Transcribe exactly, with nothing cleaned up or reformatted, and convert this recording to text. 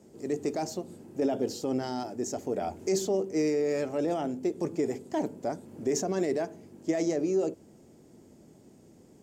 en este caso, de la persona desaforada. Eso es relevante porque descarta, de esa manera, que haya habido